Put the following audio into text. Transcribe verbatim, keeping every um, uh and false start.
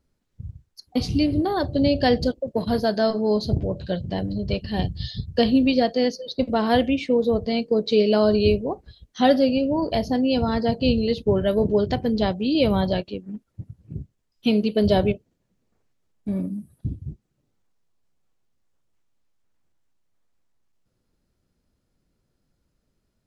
इसलिए ना अपने कल्चर को बहुत ज्यादा वो सपोर्ट करता है, मैंने देखा है। कहीं भी जाते हैं, जैसे उसके बाहर भी शोज होते हैं, कोचेला और ये वो, हर जगह वो ऐसा नहीं है वहां जाके इंग्लिश बोल रहा है, वो बोलता पंजाबी ही है वहां जाके भी, हिंदी पंजाबी। हम्म।